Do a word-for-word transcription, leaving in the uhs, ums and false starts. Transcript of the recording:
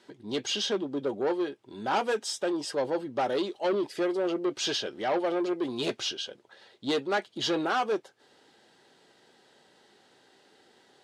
nie przyszedłby do głowy nawet Stanisławowi Barei. Oni twierdzą, żeby przyszedł. Ja uważam, żeby nie przyszedł. Jednak i że nawet